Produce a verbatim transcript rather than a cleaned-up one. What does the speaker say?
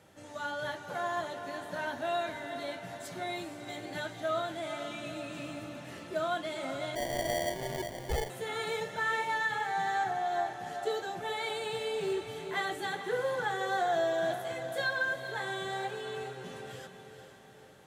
While I cried, 'cause I heard it screaming out your name, your name. Set fire to the rain as I threw us into a flame.